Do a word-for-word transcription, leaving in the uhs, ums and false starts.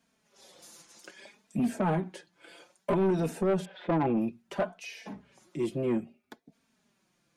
In fact, only the first song, "Touch", is new.